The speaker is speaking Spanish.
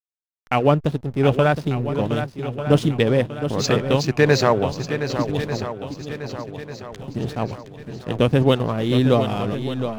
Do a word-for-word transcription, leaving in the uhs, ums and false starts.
Aguanta setenta y dos horas sin comer, no sin beber. No sin beber. Si tienes agua, si tienes agua, si tienes agua, si tienes agua, si tienes agua. Entonces, bueno, ahí lo